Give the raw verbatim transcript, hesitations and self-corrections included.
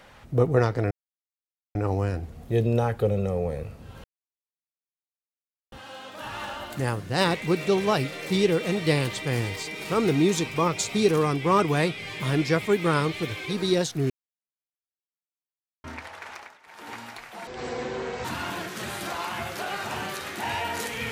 But we're not going to know when. You're not going to know when. Now that would delight theater and dance fans. From the Music Box Theater on Broadway, I'm Jeffrey Brown for the P B S News.